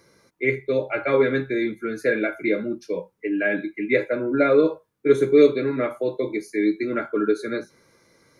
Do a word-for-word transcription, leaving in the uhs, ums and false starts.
Esto acá obviamente debe influenciar en la fría mucho, en la, que el día está nublado, pero se puede obtener una foto que se tenga unas coloraciones